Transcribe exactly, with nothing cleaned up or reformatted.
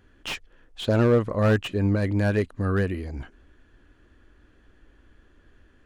Center of arch in magnetic meridian.